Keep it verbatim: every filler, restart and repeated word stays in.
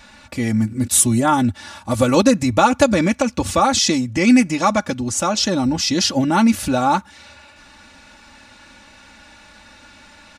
מצוין, אבל עוד דיברת באמת על תופעה שהיא די נדירה בכדורסל שלנו, שיש עונה נפלאה,